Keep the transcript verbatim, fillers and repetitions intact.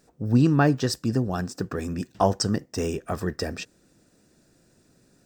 we might just be the ones to bring the ultimate day of redemption.